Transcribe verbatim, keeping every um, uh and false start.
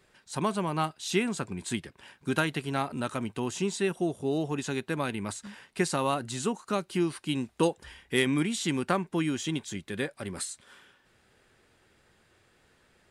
様々な支援策について具体的な中身と申請方法を掘り下げてまいります。今朝は持続化給付金と、えー、無利子無担保融資についてであります。